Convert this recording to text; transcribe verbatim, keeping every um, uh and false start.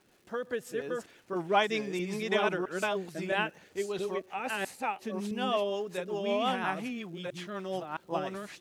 purposes for writing these letters, and that it was for us to know that we have eternal life.